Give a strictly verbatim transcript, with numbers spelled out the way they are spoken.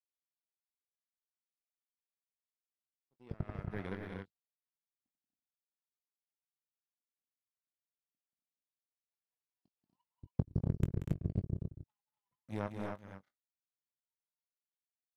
Yeah, there you go. There you go. Yeah, yeah, yeah.